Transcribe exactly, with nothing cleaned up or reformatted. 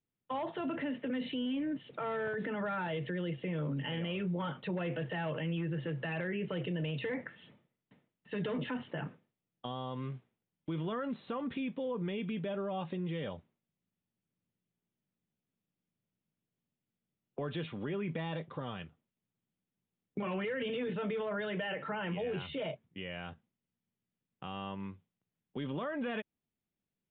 Also because the machines are going to rise really soon, and they want to wipe us out and use us as batteries like in the Matrix. So don't trust them. Um, we've learned some people may be better off in jail. Or just really bad at crime. Well, we already knew some people are really bad at crime. Yeah. Holy shit. Yeah. Um, we've learned that